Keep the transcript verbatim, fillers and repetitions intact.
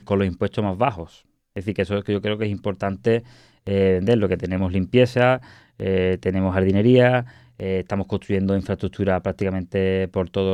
con los impuestos más bajos. Es decir, que eso es que yo creo que es importante eh, venderlo, que tenemos limpieza, eh, tenemos jardinería, eh, estamos construyendo infraestructura prácticamente por todo